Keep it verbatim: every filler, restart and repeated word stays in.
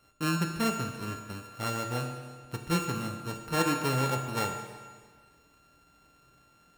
In the present instance, however, the prisoner was prodigal of love.